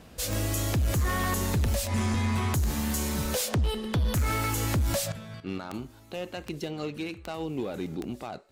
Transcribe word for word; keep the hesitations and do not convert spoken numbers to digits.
enam. Toyota Kijang L G tahun dua ribu empat.